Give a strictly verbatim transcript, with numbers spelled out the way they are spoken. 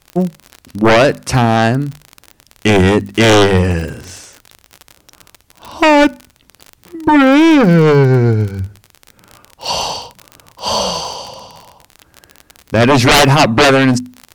what time it is. Hot bread. That is right, hot brethren.